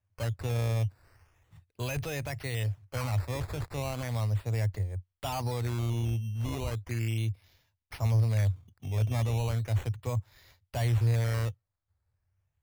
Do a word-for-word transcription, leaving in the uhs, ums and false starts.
tak uh, leto je také pre nás rozcestované, máme všelijaké tábory, výlety, samozrejme letná dovolenka, všetko, takže